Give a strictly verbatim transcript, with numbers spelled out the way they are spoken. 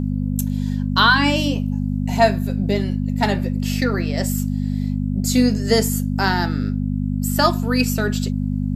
I have been kind of curious to this um, self-researched